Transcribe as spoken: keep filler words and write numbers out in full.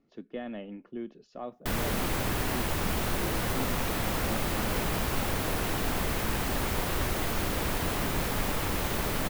to Ghana include South America.